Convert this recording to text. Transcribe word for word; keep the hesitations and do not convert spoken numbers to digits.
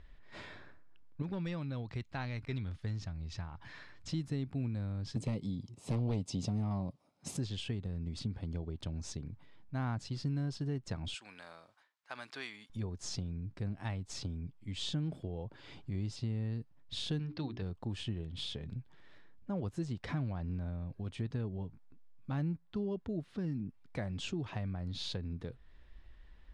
如果没有呢，我可以大概跟你们分享一下。其实这一部呢是在以三位即将要四十岁的女性朋友为中心，那其实呢是在讲述呢他们对于友情跟爱情与生活有一些深度的故事人生。那我自己看完呢，我觉得我蛮多部分感触还蛮深的。